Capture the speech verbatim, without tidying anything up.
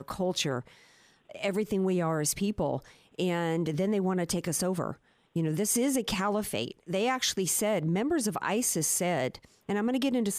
culture, everything we are as people, and then they want to take us over. You know, this is a caliphate. They actually said, members of ISIS said, and I'm going to get into